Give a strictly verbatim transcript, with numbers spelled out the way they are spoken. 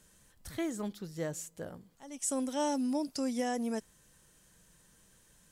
très enthousiaste. Alexandra Montoya, animatrice.